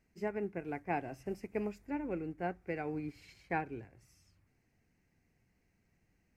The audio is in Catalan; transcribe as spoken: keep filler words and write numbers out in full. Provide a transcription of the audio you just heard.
javen per la cara, sense que mostrara voluntat per a uixar-les.